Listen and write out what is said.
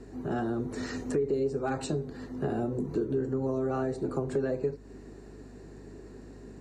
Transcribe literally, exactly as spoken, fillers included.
Um, three days of action. Um, there's no other rallies in the country like it.